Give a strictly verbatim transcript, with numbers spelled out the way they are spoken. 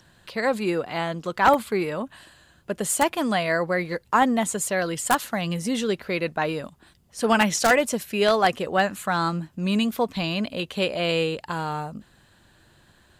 care of you and look out for you. But the second layer, where you're unnecessarily suffering, is usually created by you. So when I started to feel like it went from meaningful pain, aka um,